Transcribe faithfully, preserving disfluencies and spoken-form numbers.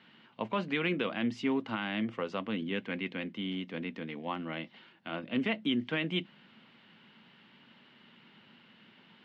Of course, during the M C O time, for example, in year twenty twenty, twenty twenty-one, right? Uh, in fact, in twenty